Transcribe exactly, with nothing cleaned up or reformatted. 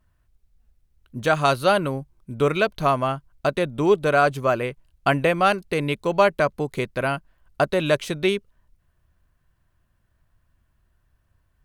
ਜਹਾਜ਼ਾਂ ਨੂੰ ਦੁਰਲਭ ਥਾਵਾਂ ਅਤੇ ਦੂਰ ਦਰਾਜ ਵਾਲੇ ਅੰਡੇਮਾਨ ਤੇ ਨਿਕੋਬਾਰ ਟਾਪੂ ਖੇਤਰਾਂ ਅਤੇ ਲਕਸ਼ਦੀਪ